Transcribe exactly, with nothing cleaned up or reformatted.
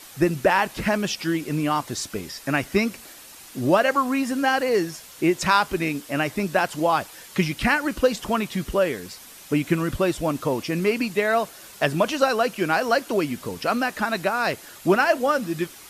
than bad chemistry in the office space. And I think whatever reason that is, it's happening, and I think that's why. Because you can't replace twenty-two players, but you can replace one coach. And maybe, Daryl, as much as I like you, and I like the way you coach, I'm that kind of guy. When I won the